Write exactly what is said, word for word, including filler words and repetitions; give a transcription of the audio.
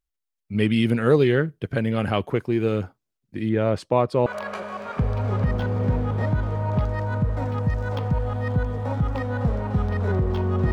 maybe even earlier, depending on how quickly the the uh, spots all.